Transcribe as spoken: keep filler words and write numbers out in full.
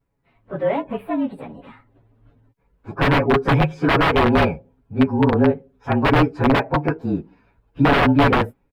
보도에 백상일 기자입니다. 북한의 오차 핵실험에 대응해 미국은 오늘 장거리 전략 폭격기 비 원 비를